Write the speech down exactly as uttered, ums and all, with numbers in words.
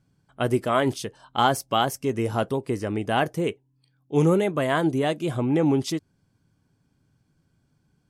अधिकांश आसपास के देहातों के जमींदार थे। उन्होंने बयान दिया कि हमने मुंशी